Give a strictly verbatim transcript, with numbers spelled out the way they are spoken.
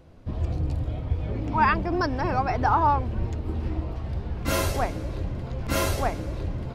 Ôi, ăn cái mình nó thì có vẻ đỡ hơn. Wait. Wait.